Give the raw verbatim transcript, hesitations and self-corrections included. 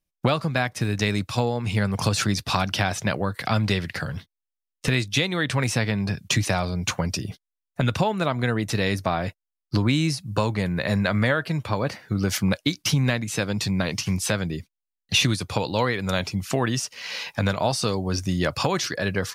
Welcome back to the Daily Poem here on the Close Reads Podcast Network. I'm David Kern. Today's January twenty-second, twenty twenty. And the poem that I'm going to read today is by Louise Bogan, an American poet who lived from eighteen ninety-seven to nineteen seventy. She was a poet laureate in the nineteen forties and then also was the poetry editor